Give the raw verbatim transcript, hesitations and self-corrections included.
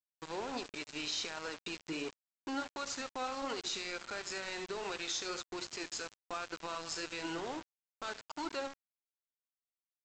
Вонь не предвещала беды, но после полуночи хозяин дома решил спуститься в подвал за вином, откуда